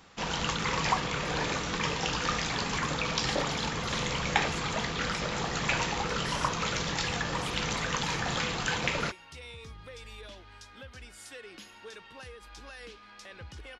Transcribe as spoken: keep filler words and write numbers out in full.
Game Radio, Liberty City, where the players play and the pimp